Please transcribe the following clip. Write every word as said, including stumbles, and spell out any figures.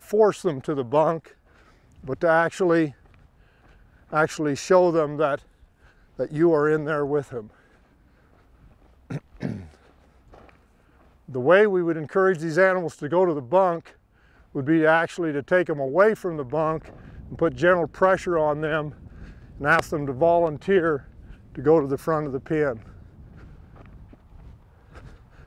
force them to the bunk, but to actually, actually show them that, that you are in there with them. The way we would encourage these animals to go to the bunk would be actually to take them away from the bunk and put gentle pressure on them and ask them to volunteer to go to the front of the pen.